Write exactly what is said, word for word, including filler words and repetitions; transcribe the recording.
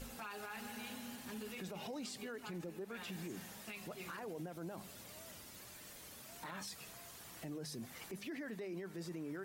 Because the Holy Spirit can deliver to you what I will never know. Ask and listen. If you're here today and you're visiting and you're